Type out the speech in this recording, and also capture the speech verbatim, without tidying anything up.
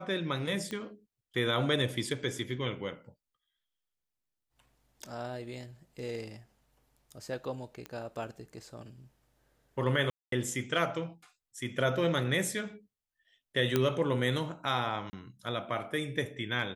del magnesio te da un beneficio específico en el cuerpo. Ay, bien. Eh, o sea, como que cada parte que son... Por lo menos el citrato, citrato de magnesio, te ayuda por lo menos a, a la parte intestinal.